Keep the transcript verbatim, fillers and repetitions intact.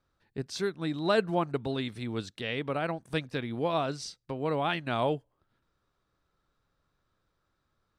It certainly led one to believe he was gay, but I don't think that he was. But what do I know?